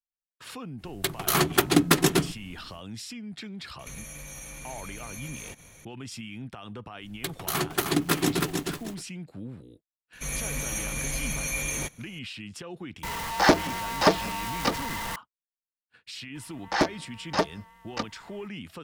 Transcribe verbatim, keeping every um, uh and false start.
奋斗百年，启航新征程。二零二一年，我们喜迎党的百年华诞，备受初心鼓舞，站在两个一百年历史交汇点，倍感使命重大。十四五开局之年，我们踔厉奋